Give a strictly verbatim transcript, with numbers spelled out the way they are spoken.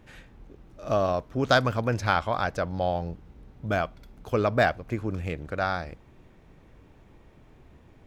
ผู้ใต้บังคับบัญชาเขาอาจจะมองแบบคนละแบบกับที่คุณเห็นก็ได้